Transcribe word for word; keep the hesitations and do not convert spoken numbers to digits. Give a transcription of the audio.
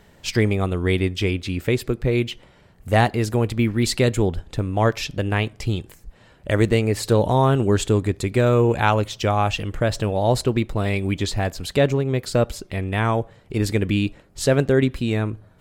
streaming on the Rated J G Facebook page. That is going to be rescheduled to March the nineteenth. Everything is still on. We're still good to go. Alex, Josh, and Preston will all still be playing. We just had some scheduling mix-ups, and now it is going to be seven thirty p.m.